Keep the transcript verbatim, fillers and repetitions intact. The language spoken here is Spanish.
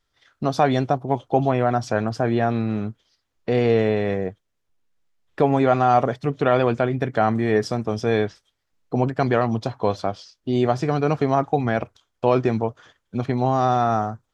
No sabían tampoco cómo iban a hacer, no sabían eh, cómo iban a reestructurar de vuelta el intercambio y eso, entonces como que cambiaron muchas cosas. Y básicamente nos fuimos a comer todo el tiempo. Nos fuimos a